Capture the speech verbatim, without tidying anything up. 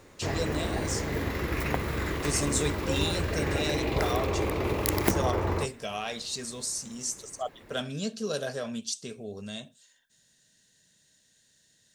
né, assim, dos anos oitenta, né, e tal, tipo, sei lá, Poltergeist, Exorcista, sabe? Pra mim aquilo era realmente terror, né?